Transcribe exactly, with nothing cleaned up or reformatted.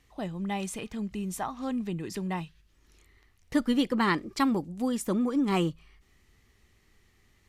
Khỏe hôm nay sẽ thông tin rõ hơn về nội dung này. Thưa quý vị các bạn, trong mục Vui sống mỗi ngày,